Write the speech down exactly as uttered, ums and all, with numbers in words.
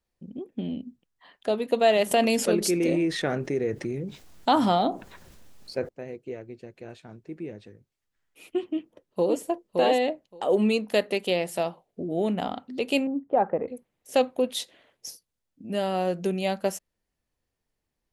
हम्म। कभी कभार ऐसा नहीं कुछ पल के लिए सोचते। ही शांति रहती है। हाँ हाँ। सकता है कि आगे जाके अशांति भी आ जाए। हो सकता हो। है। उम्मीद करते कि ऐसा हो ना, लेकिन क्या करे। सब कुछ अ, दुनिया का